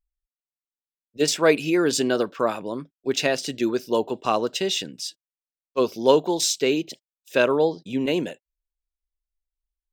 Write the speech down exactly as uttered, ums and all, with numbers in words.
This right here is another problem, which has to do with local politicians. Both local, state, federal, you name it.